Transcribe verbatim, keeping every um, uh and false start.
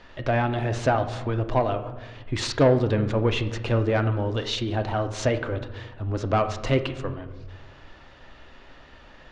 Diana herself with Apollo, who scolded him for wishing to kill the animal that she had held sacred and was about to take it from him.